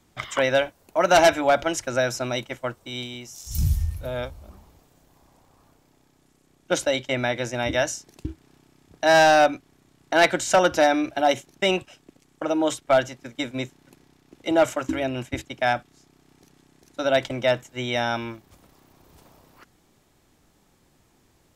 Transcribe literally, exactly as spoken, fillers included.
trader. Or the heavy weapons, because I have some A K forties. Uh, just the A K magazine, I guess. Um, and I could sell it to him, and I think for the most part it would give me enough for three hundred fifty caps, so that I can get the um,